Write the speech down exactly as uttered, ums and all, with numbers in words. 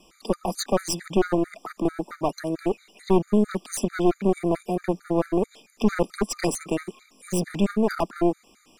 तो आज का इस वीडियो में आप लोगों को बताएंगे कि दिन में किसी भी में क्लियर कैसे करें। इस वीडियो में आपको